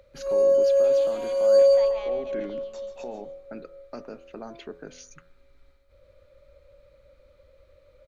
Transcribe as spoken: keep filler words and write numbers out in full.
school was first founded by Paul Boone, Hall, and other philanthropists.